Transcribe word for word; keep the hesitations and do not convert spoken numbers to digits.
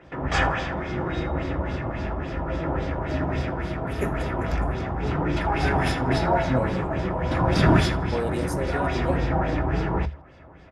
Podría ser